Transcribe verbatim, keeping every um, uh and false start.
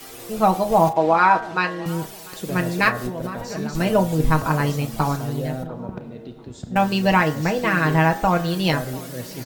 ที่เขาก็บอกเขาว่ามันมันน่ากลัวมากแต่เราไม่ลงมือทำอะไรในตอนนี้นะเรามีเวลาอีกไม่นานนะแล้วตอนนี้เนี่ย